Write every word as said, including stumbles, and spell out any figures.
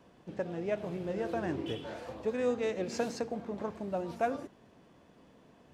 intermediarlos inmediatamente. Yo creo que el C E N S E cumple un rol fundamental.